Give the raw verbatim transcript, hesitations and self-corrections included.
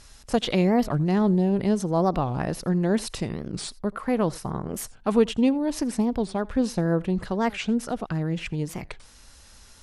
Such airs are now known as lullabies or nurse tunes or cradle songs, of which numerous examples are preserved in collections of Irish music.